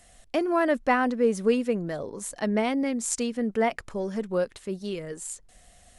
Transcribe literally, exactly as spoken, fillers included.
In one of Bounderby's weaving mills, a man named Stephen Blackpool had worked for years.